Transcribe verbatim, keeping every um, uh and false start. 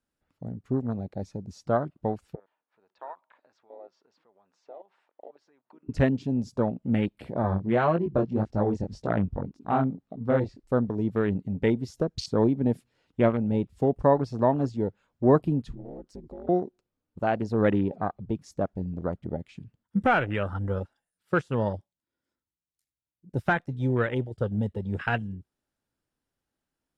for improvement. Like I said, the start, both for, for the talk as well as, as for oneself. Obviously, good intentions don't make uh, reality, but you have to always have a starting point. I'm a very firm believer in, in baby steps. So even if you haven't made full progress, as long as you're working towards a goal, that is already a big step in the right direction. I'm proud of you, Alejandro. First of all, the fact that you were able to admit that you hadn't